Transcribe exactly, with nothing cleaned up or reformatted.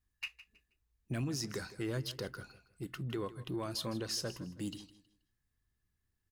Namuziga eya kitaka etudde wakati wa nsonda ssatu bbiri.